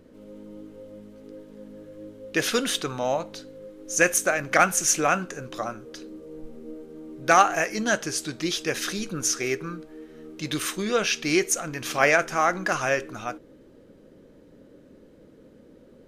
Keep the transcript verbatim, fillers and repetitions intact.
Der fünfte Mord setzte ein ganzes Land in Brand. Da erinnertest du dich der Friedensreden, die du früher stets an den Feiertagen gehalten hattest.